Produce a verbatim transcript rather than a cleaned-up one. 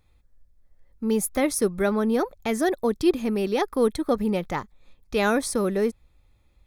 Mister Subramaniam এজন অতি ধেমেলীয়া কৌতুক অভিনেতা। তেওঁৰ শ্ব'লৈ